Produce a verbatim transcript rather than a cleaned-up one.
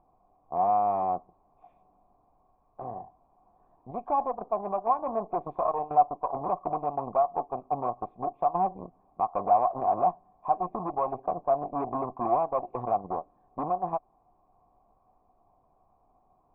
Ah. Ah. Jika ada bertanya bagaimana mungkin seseorang melakukan umrah kemudian menggabungkan umrah tersebut sama haji, maka jawabnya adalah hal itu dibolehkan kerana ia belum keluar dari ihram dia. Di mana